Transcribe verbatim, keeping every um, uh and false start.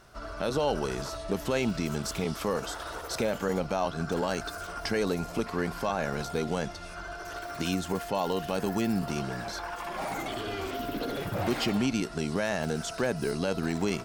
As always, the flame demons came first, scampering about in delight, trailing flickering fire as they went. These were followed by the wind demons, which immediately ran and spread their leathery wings.